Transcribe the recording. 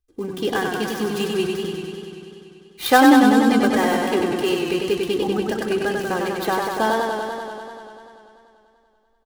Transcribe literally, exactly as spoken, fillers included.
उनकी आंखें सूजी हुई थी। शाह महमूद ने बताया कि उनके बेटे की उम्र तकरीबन साढ़े चार साल